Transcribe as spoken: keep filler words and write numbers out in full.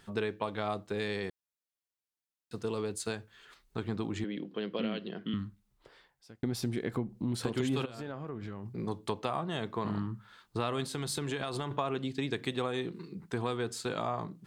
dry plakáty a tyhle věci, tak mě to uživí úplně parádně. Mm. Mm. Taky myslím, že jako musel to jít hrozně nahoru, že jo? No totálně, jako no. Mm. Zároveň si myslím, že já znám pár lidí, kteří taky dělají tyhle věci a